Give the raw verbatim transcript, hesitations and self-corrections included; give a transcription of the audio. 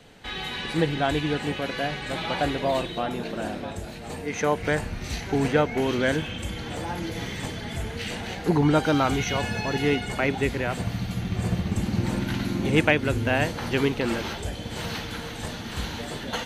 इसमें हिलाने की जरूरत नहीं पड़ता है, बस बटन दबाओ और पानी ऊपर आएगा। ये शॉप है पूजा बोरवेल, गुमला का नामी शॉप। और ये पाइप देख रहे हैं आप, यही पाइप लगता है ज़मीन के अंदर।